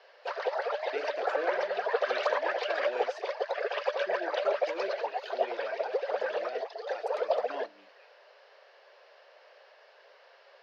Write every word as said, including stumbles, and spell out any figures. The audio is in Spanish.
De esta forma, el Comachagüez tuvo poco eco fuera de la comunidad astronómica.